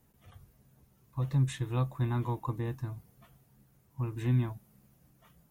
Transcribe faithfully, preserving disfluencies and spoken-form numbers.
"Potem przywlokły nagą kobietę, olbrzymią."